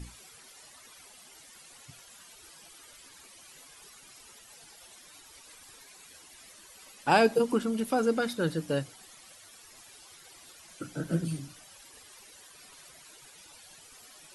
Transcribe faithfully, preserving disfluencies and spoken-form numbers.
Ah, eu tenho o costume de fazer bastante até.